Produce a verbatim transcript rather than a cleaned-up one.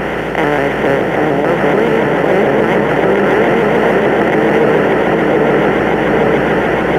And I said, oh, please, please, thanks.